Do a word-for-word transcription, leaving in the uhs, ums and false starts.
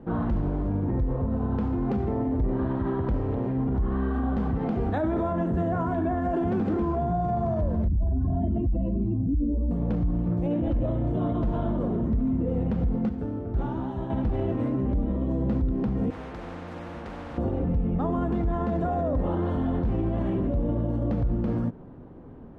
Everybody say I'm heading through. And I don't know how to do it. I'm heading through. Oh, one thing I know.